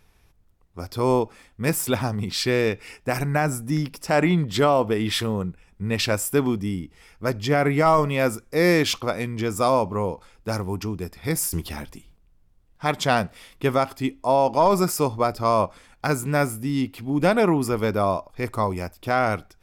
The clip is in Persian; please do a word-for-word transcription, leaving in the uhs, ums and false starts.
و تو مثل همیشه در نزدیکترین جا به ایشون نشسته بودی و جریانی از عشق و انجذاب رو در وجودت حس می کردی. هرچند که وقتی آغاز صحبتها از نزدیک بودن روز وداع حکایت کرد،